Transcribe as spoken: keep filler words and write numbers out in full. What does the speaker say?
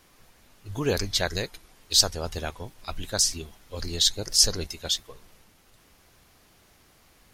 Gure herritarrek, esate baterako, aplikazio horri esker zerbait ikasiko du.